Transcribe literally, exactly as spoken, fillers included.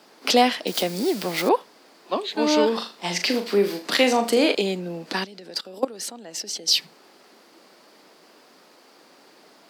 Claire et Camille, bonjour. Bonjour. Bonjour. Est-ce que vous pouvez vous présenter et nous parler de votre rôle au sein de l'association ?